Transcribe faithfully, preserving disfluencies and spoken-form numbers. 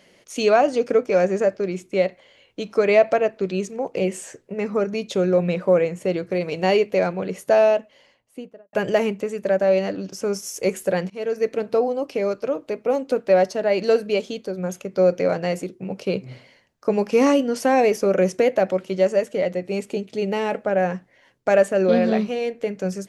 Si vas, yo creo que vas es a turistear. Y Corea para turismo es, mejor dicho, lo mejor, en serio, créeme, nadie te va a molestar. Si tratan, la gente si trata bien a esos extranjeros, de pronto uno que otro, de pronto te va a echar ahí, los viejitos más que todo te van a decir como que, como que, ay, no sabes o respeta, porque ya sabes que ya te tienes que inclinar para, para saludar a la Ujú. gente, entonces